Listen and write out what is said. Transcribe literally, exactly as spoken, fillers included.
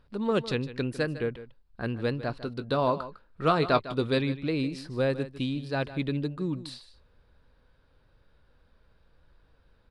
The merchant consented and went after the dog right up to the very place where the thieves had hidden the goods.